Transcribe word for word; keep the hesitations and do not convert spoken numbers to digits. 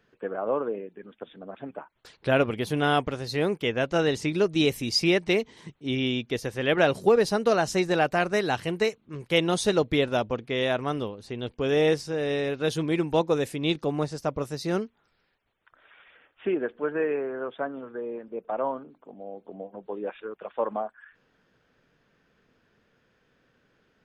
vertebrador de, de nuestra Semana Santa. Claro, porque es una procesión que data del siglo diecisiete y que se celebra el Jueves Santo a las seis de la tarde. La gente que no se lo pierda, porque Armando, si nos puedes eh, resumir un poco, definir cómo es esta procesión. Sí, después de dos años de, de parón, como, como no podía ser de otra forma,